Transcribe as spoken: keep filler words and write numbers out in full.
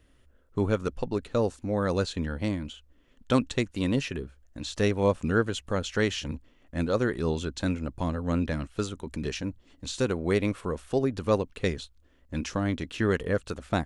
who have the public health more or less in your hands, don't take the initiative and stave off nervous prostration and other ills attendant upon a run-down physical condition instead of waiting for a fully developed case and trying to cure it after the fact.